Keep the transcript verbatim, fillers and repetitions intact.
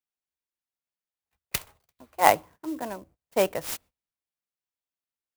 Okay, I'm going to take a